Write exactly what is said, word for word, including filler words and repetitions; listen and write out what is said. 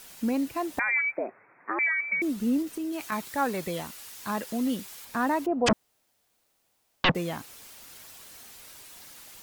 ᱢᱮᱱᱠᱷᱟᱱ ᱵᱷᱤᱢ ᱥᱤᱝ ᱮ ᱟᱴᱠᱟᱣ ᱞᱮᱫᱮᱭᱟ ᱟᱨ ᱩᱱᱤ ᱟᱲᱟᱜᱮ ᱵᱚᱞᱚ ᱞᱮᱫᱮᱭᱟ ᱾